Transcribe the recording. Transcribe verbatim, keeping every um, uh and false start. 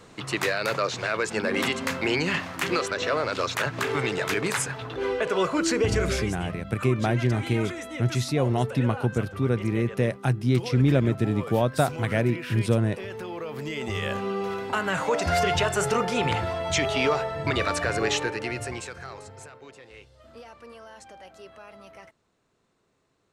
Тебя она должна возненавидеть меня, но сначала она должna в меня влюбиться. Это был худший вечер в жизни. Perché immagino che non ci sia un'ottima copertura di rete a diecimila metri di quota, magari in zone. Она хочет встречаться с другими. Чутье мне подсказывает, что эта девица несет хаос. Забудь о ней. Я поняла, что такие парни, как